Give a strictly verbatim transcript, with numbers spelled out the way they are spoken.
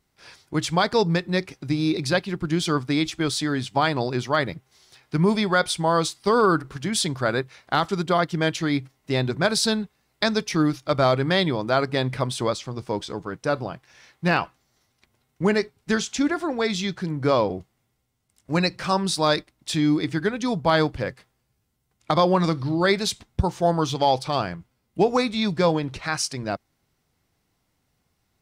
which Michael Mitnick, the executive producer of the H B O series Vinyl, is writing. The movie reps Mara's third producing credit after the documentary The End of Medicine and The Truth About Emmanuel. And that, again, comes to us from the folks over at Deadline. Now, when it there's two different ways you can go when it comes like to, if you're going to do a biopic about one of the greatest performers of all time, what way do you go in casting that?